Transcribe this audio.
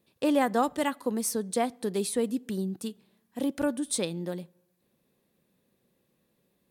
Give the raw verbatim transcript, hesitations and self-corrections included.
e le adopera come soggetto dei suoi dipinti, riproducendole.